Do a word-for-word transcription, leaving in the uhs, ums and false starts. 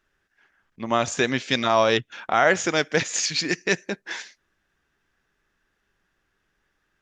Numa semifinal aí. Arsenal e P S G.